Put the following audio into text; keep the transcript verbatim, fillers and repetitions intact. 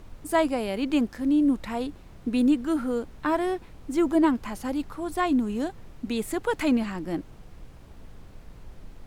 जायगायारि देंखोनि नुथाय, बेनि गोहो आरो जिउगोनां थासारिखौ जाय नुयो बेसो फोथायनो हागोन।